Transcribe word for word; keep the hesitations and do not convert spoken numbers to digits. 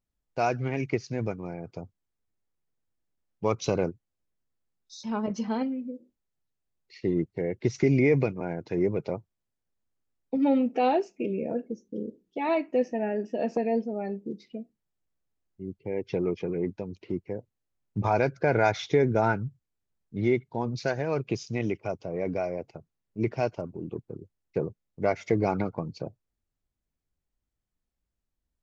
ताजमहल किसने बनवाया था? बहुत सरल। शाहजहां ने। ठीक है, किसके लिए बनवाया था ये बताओ। मुमताज के लिए, और किसके लिए? क्या इतना सरल सरल सवाल पूछ रहे हो? ठीक है, चलो चलो, एकदम ठीक है। भारत का राष्ट्रीय गान ये कौन सा है और किसने लिखा था या गाया था? लिखा था बोल दो पहले। चलो, राष्ट्रीय गाना कौन सा है?